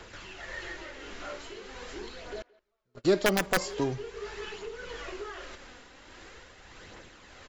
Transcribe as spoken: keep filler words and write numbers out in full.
где-то на посту